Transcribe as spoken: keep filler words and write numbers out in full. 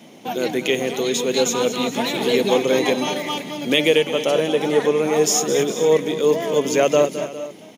देखे हैं, तो इस वजह से अभी ये बोल रहे हैं कि महंगे रेट बता रहे हैं, लेकिन ये बोल रहे हैं इस और भी और ज़्यादा